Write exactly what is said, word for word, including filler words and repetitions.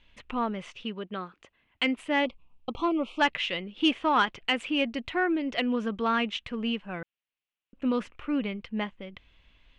promised he would not, and said, upon reflection, he thought, as he had determined and was obliged to leave her, the most prudent method.